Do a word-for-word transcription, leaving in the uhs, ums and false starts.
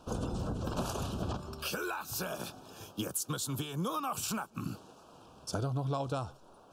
Klasse! Jetzt müssen wir ihn nur noch schnappen. Sei doch noch lauter.